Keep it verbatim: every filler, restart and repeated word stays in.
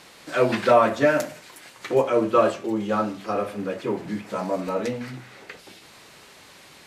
Evdaca, o evdac, o yan tarafındaki o büyük damarların